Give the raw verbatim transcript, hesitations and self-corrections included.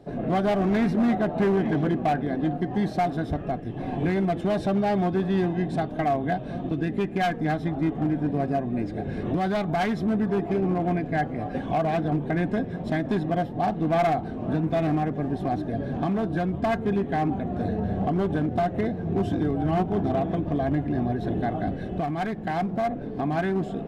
दो हज़ार उन्नीस में इकट्ठे हुए थे बड़ी पार्टियां जिनकी तीस साल से सत्ता थी, लेकिन मछुआ समुदाय मोदी जी योगी के साथ खड़ा हो गया। तो देखिए क्या ऐतिहासिक जीत मिली थी दो हज़ार उन्नीस का। दो हज़ार बाईस में भी देखिए उन लोगों ने क्या किया, और आज हम खड़े थे सैंतीस बरस बाद दोबारा जनता ने हमारे पर विश्वास किया। हम लोग जनता के लिए काम करते हैं, हम लोग जनता के उस योजनाओं को धरातल पर लाने के लिए हमारी सरकार का, तो हमारे काम पर हमारे उस